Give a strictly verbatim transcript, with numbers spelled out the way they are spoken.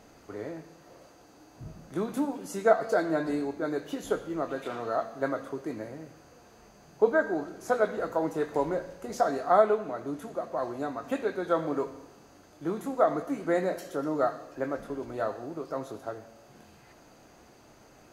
그래. 루두 시가 어쩌냐니 우변에 피수 비마 배전어가 내가 토대네. 고백고 살라비 아카운트에 보면 기사에 알롱마 루투가 빠위냐마 피되도 점으로 루투가 뭐 뛰베네 전어가 내가 토도 뭐야고로 땅수 타래.